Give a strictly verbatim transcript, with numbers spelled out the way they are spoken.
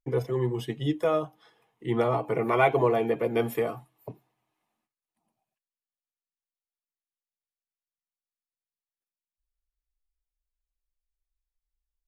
mientras tengo mi musiquita y nada, pero nada como la independencia.